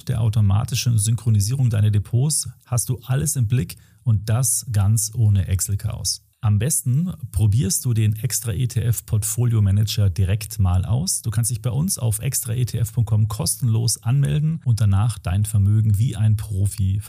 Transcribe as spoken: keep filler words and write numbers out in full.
der automatischen Synchronisierung deiner Depots hast du alles im Blick und das ganz ohne Excel-Chaos. Am besten probierst du den Extra E T F Portfolio Manager direkt mal aus. Du kannst dich bei uns auf extra e t f punkt com kostenlos anmelden und danach dein Vermögen wie ein Profi